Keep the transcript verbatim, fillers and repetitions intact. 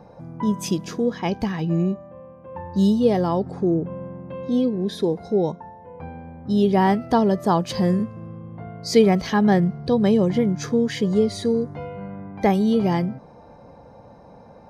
一起出海打鱼，一夜劳苦，一无所获。已然到了早晨，虽然他们都没有认出是耶稣，但依然